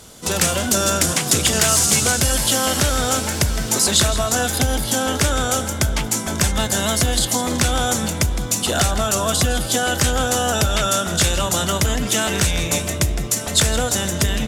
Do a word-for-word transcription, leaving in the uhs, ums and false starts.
ببرم تو که رفتی بدت کردم واسه شبم افت کردم انقدر ازش خوندم که همه رو عاشق کردم چرا منو ول کردی چرا دل دل